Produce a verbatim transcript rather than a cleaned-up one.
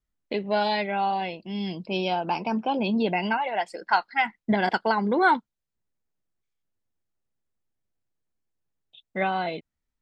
Tuyệt vời rồi. Ừ, thì ờ, bạn cam kết là những gì bạn nói đều là sự thật ha, đều là thật lòng đúng không? Rồi,